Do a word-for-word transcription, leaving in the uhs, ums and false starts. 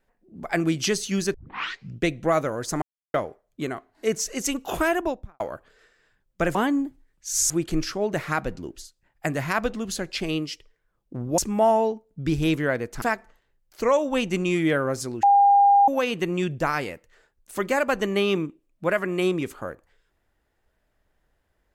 and we just use it, Big Brother or some show, you know, it's it's incredible power. But if one, we control the habit loops, and the habit loops are changed one small behavior at a time. In fact, throw away the New Year resolution, throw away the new diet, forget about the name, whatever name you've heard.